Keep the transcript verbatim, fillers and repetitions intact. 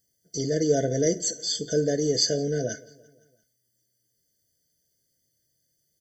Hilario Arbelaitz sukaldari ezaguna da.